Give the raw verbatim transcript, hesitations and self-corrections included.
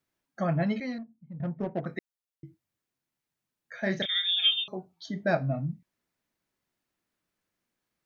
ก่อนหน้านี้ก็ยังเห็นทำตัวปกติใครจะเขาคิดแบบนั้น